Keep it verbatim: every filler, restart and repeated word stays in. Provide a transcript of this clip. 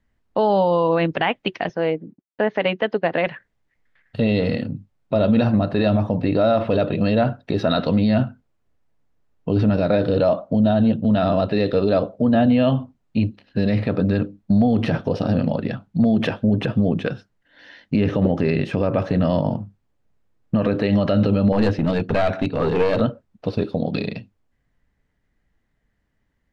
o en prácticas o en referente a tu carrera. Eh, para mí las materias más complicadas fue la primera, que es anatomía, porque es una carrera que dura un año, una materia que dura un año y tenés que aprender muchas cosas de memoria, muchas, muchas, muchas. Y es como que yo capaz que no, no retengo tanto de memoria, sino de práctica o de ver. Entonces como que